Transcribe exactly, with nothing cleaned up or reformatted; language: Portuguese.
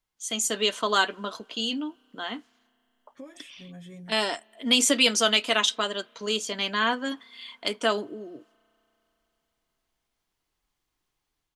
sem saber falar marroquino, não é? Pois, imagino. Uh, nem sabíamos onde é que era a esquadra de polícia, nem nada. Então, o...